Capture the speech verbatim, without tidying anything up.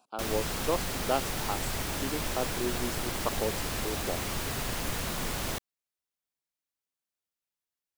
and was just that as giving her Davis faculty no more.